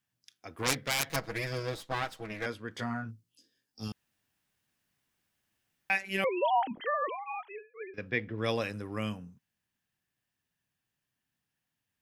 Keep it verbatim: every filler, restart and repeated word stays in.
a great backup at either of those spots when he does return. Um, you know, the big gorilla in the room.